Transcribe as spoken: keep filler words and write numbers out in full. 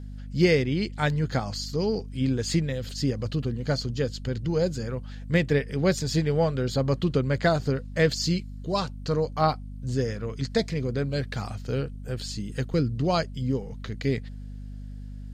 Ieri a Newcastle il Sydney F C ha battuto il Newcastle Jets per due a zero, mentre il Western Sydney Wanderers ha battuto il Macarthur F C quattro a zero. Il tecnico del Macarthur F C è quel Dwight Yorke che